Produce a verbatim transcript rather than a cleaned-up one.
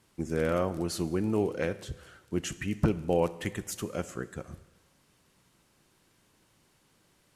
there with a window at which people bought tickets to Africa.